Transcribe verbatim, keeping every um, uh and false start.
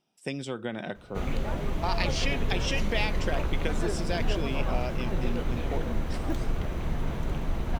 things are going to occur. Uh, I should I should backtrack because this is actually uh, in, in, important.